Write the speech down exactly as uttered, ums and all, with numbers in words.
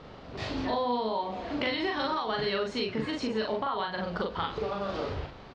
哦，感觉是很好玩的游戏，可是其实欧巴玩的很可怕。